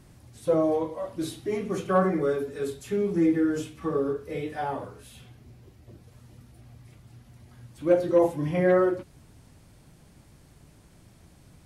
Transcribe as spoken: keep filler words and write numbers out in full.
So the speed we're starting with is two liters per eight hours. So we have to go from here